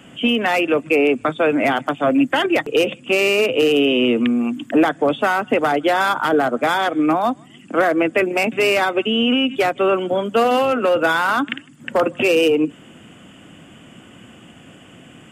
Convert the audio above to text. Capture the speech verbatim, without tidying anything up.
China y lo que pasó en, ha pasado en Italia, es que eh, la cosa se vaya a alargar, ¿no? Realmente el mes de abril ya todo el mundo lo da porque